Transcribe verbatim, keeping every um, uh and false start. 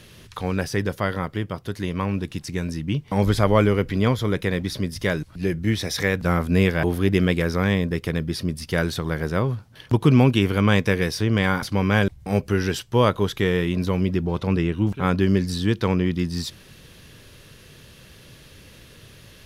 qu'on essaye de faire remplir par tous les membres de Kitigan-Zibi. On veut savoir leur opinion sur le cannabis médical. Le but, ça serait d'en venir à ouvrir des magasins de cannabis médical sur la réserve. Beaucoup de monde qui est vraiment intéressé, mais en ce moment, on peut juste pas à cause qu'ils nous ont mis des bâtons des roues. En deux mille dix-huit, on a eu des discussions